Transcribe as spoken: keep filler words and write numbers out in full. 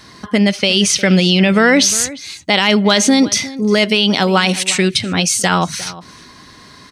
in the face from the universe that I wasn't living a life true to myself.